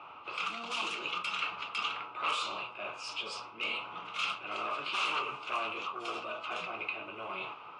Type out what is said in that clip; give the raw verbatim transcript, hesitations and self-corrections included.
Completely. Personally, that's just me. And I don't know if other people would find it cool, but I find it kind of annoying.